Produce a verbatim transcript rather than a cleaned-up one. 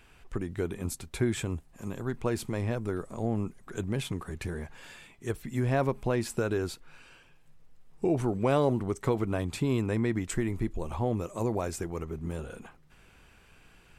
pretty good institution, and every place may have their own admission criteria. If you have a place that is overwhelmed with COVID nineteen, they may be treating people at home that otherwise they would have admitted.